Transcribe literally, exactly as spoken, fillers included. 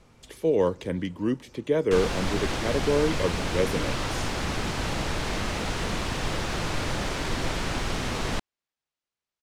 Four can be grouped together under the category of resonance.